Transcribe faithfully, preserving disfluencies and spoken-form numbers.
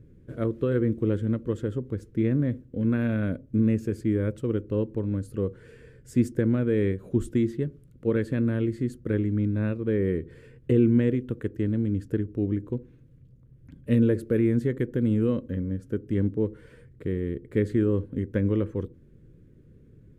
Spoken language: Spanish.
auto de vinculación a proceso pues tiene una necesidad, sobre todo por nuestro sistema de justicia, por ese análisis preliminar de el mérito que tiene el Ministerio Público. En la experiencia que he tenido en este tiempo que, que he sido y tengo la fortuna